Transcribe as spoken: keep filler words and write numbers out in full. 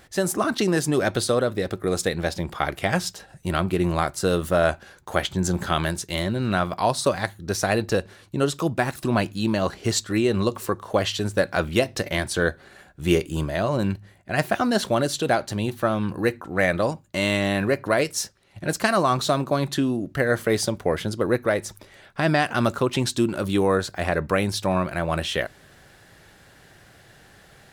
Since launching this new episode of the Epic Real Estate Investing Podcast, you know, I'm getting lots of uh, questions and comments in, and I've also act- decided to, you know, just go back through my email history and look for questions that I've yet to answer via email. And, and I found this one. It stood out to me from Rick Randall. And Rick writes, and it's kind of long, so I'm going to paraphrase some portions, but Rick writes, "Hi, Matt. I'm a coaching student of yours. I had a brainstorm and I want to share.